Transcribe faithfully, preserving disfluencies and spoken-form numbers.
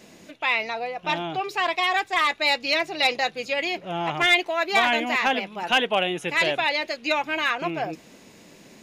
पालना गयो पर तुम सरकार चार पैप दिया सिलेंडर पिछड़ी पानी को भी आता चार पैप खाली पड़े से खाली पड़े तो दियो खाना आनो पर